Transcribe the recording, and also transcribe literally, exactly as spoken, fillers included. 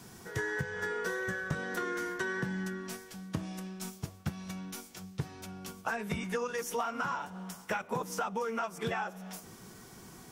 А видел ли слона, каков собой на взгляд?